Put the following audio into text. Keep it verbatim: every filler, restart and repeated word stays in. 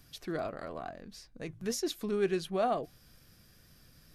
throughout our lives. Like, this is fluid as well.